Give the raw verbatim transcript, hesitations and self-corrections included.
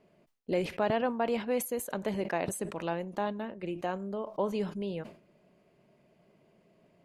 Le dispararon varias veces antes de caerse por la ventana, gritando "¡Oh, Dios mío!